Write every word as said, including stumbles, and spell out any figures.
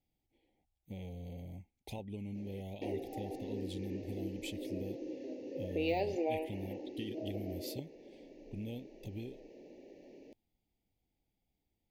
e, kablonun veya arka tarafta alıcının herhangi bir şekilde e, ekrana girmemesi. Bunda tabii